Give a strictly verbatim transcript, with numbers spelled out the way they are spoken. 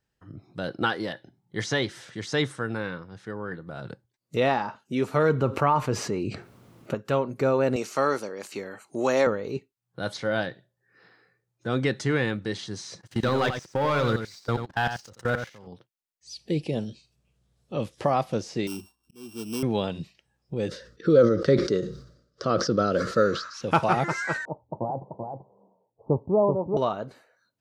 but not yet. You're safe. You're safe for now if you're worried about it. Yeah, you've heard the prophecy, but don't go any further if you're wary. That's right. Don't get too ambitious. If you don't, you don't like spoilers, don't pass the threshold. Speaking of prophecy, there's a new one with whoever picked it talks about it first. So Fox? So Throne of Blood